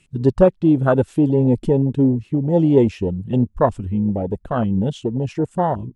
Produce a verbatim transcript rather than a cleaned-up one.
The detective had a feeling akin to humiliation in profiting by the kindness of Mister Fogg.